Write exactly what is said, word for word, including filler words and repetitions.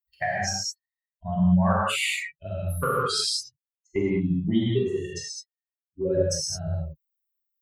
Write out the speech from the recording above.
cast on March uh, first to revisit what uh,